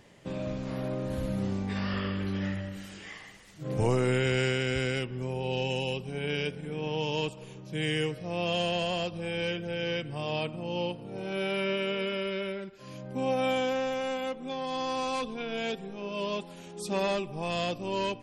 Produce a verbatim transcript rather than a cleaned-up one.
Pueblo de Dios, ciudad del Emanuel, pueblo de Dios, salvado